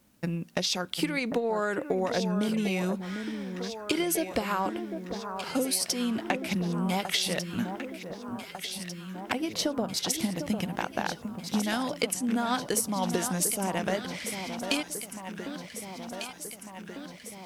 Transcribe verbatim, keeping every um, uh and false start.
a charcuterie board or a menu. It is about hosting a connection. I get chill bumps just kind of thinking about that. You know, it's not the small business side of it. It's